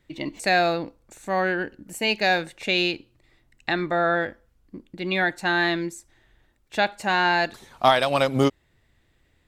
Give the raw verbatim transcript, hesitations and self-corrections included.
region. So for the sake of Chait, Ember, the New York Times, Chuck Todd. All right, I want to move.